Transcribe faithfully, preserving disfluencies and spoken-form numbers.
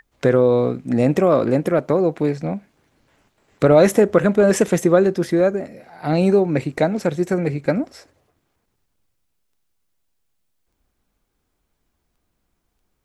pero le entro, le entro a todo, pues, ¿no? Pero a este, por ejemplo, en este festival de tu ciudad, eh, ¿han ido mexicanos, artistas mexicanos?